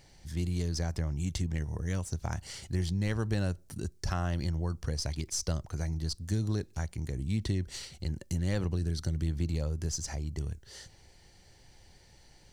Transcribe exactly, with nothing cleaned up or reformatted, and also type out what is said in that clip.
videos out there on YouTube and everywhere else. If I there's never been a, a time in WordPress I get stumped, because I can just Google it, I can go to YouTube, and inevitably there's going to be a video of this is how you do it.